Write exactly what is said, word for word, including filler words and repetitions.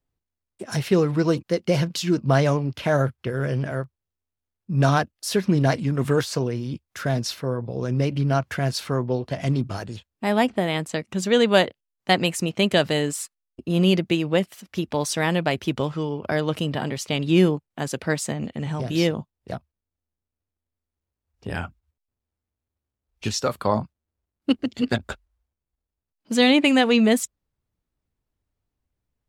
I feel are really, that they have to do with my own character and are not, certainly not universally transferable, and maybe not transferable to anybody. I like that answer, because really what that makes me think of is you need to be with people, surrounded by people who are looking to understand you as a person and help yes. you. Yeah. Yeah. Good stuff, Carl. Is there anything that we missed?